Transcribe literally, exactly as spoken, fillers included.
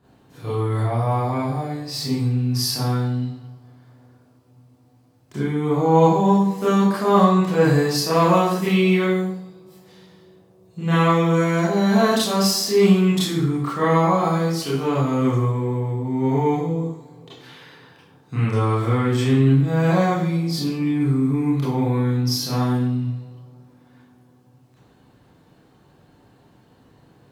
the rising sun. Through all the compass of the earth, now let us sing to Christ the Lord, the Virgin Mary's newborn Son.